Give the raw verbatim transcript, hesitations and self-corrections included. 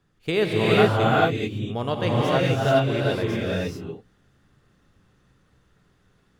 সেই ঝৰ্ণাক মনতে হিচাপ নিকাচ কৰি পেলাইছিলোঁ।